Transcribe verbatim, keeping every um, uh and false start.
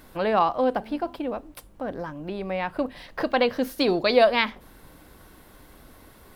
เลยเหรอเออแต่พี่ก็คิดว่าเปิดหลังดีไหมอะคือคือประเด็นคือสิวก็เยอะไง